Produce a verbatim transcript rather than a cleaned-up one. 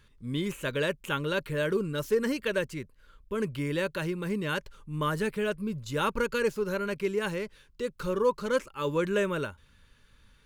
मी सगळ्यात चांगला खेळाडू नसेनही कदाचित, पण गेल्या काही महिन्यांत माझ्या खेळात मी ज्या प्रकारे सुधारणा केली आहे ते खरोखरच आवडलंय मला.